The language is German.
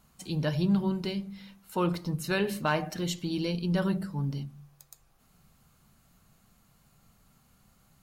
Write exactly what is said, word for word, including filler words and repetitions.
In der Hinrunde folgten zwölf weitere Spiele in der Rückrunde.